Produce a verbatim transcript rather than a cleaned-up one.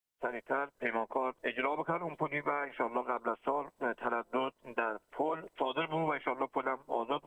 سریعتر پیمان کار اجرا بکنه اون پلی و انشالله قبل از سال تردد در پل صادر بود و انشالله پلم آزاد